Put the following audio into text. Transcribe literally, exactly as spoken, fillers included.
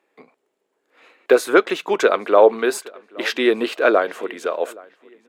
Das wirklich Gute am Glauben ist, ich stehe nicht allein vor dieser Aufgabe.